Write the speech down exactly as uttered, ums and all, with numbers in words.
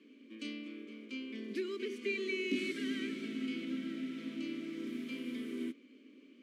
Du bist die Liebe.